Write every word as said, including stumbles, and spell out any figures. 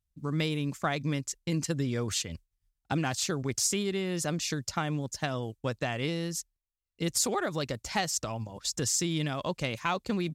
remaining fragments into the ocean. I'm not sure which sea it is. I'm sure time will tell what that is. It's sort of like a test almost to see, you know, okay, how can we